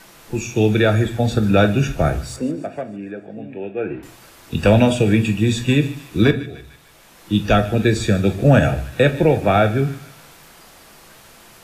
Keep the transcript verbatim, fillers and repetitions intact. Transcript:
sobre a responsabilidade dos pais. Sim, a família como um todo ali. Então, o nosso ouvinte diz que levou e está acontecendo com ela. É provável